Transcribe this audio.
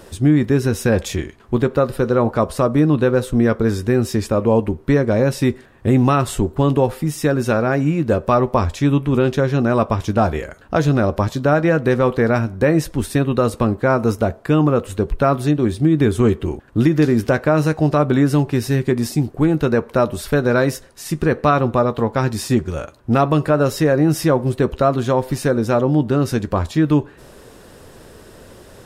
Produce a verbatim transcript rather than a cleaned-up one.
dois mil e dezessete. O deputado federal Cabo Sabino deve assumir a presidência estadual do P H S em março, quando oficializará a ida para o partido durante a janela partidária. A janela partidária deve alterar dez por cento das bancadas da Câmara dos Deputados em dois mil e dezoito. Líderes da casa contabilizam que cerca de cinquenta deputados federais se preparam para trocar de sigla. Na bancada cearense, alguns deputados já oficializaram mudança de partido